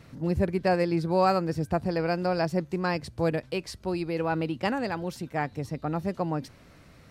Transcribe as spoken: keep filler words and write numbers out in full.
muy cerquita de Lisboa, donde se está celebrando la séptima Expo, Expo Iberoamericana de la Música, que se conoce como